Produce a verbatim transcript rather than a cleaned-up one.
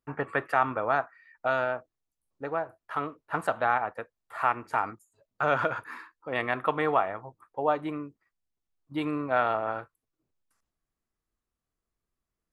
เป็นประจำแบบว่าเออเรียกว่าทั้งทั้งสัปดาห์อาจจะทานสามเอออย่างนั้นก็ไม่ไหวเพราะเพราะว่ายิ่งยิ่งเอ่อ